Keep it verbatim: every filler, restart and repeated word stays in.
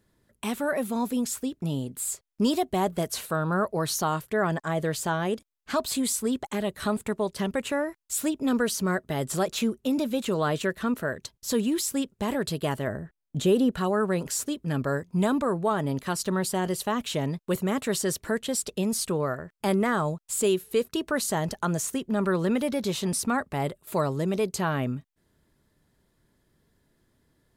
Ever-evolving sleep needs. Need a bed that's firmer or softer on either side? Helps you sleep at a comfortable temperature? Sleep Number Smart Beds let you individualize your comfort, so you sleep better together. J D Power ranks Sleep Number number one in customer satisfaction with mattresses purchased in-store. And now, save fifty percent on the Sleep Number Limited Edition Smart Bed for a limited time.